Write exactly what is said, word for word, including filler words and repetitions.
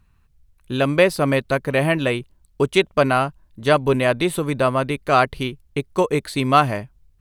ਲੰਬੇ ਸਮੇਂ ਤੱਕ ਰਹਿਣ ਲਈ ਉਚਿਤ ਪਨਾਹ ਜਾਂ ਬੁਨਿਆਦੀ ਸੁਵਿਧਾਵਾਂ ਦੀ ਘਾਟ ਹੀ ਇੱਕੋ ਇੱਕ ਸੀਮਾ ਹੈ।